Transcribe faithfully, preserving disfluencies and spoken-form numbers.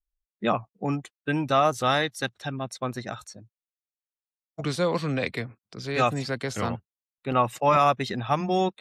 Ja, und bin da seit September zwanzig achtzehn. Oh, das ist ja auch schon 'ne Ecke. Das ist ja Ja, jetzt f nicht seit ja. gestern. Genau, vorher habe ich in Hamburg